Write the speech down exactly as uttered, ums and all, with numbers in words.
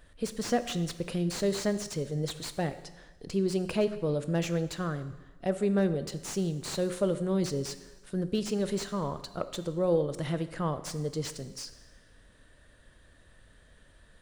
His perceptions became so sensitive in this respect that he was incapable of measuring time. Every moment had seemed so full of noises, from the beating of his heart up to the roll of the heavy carts in the distance.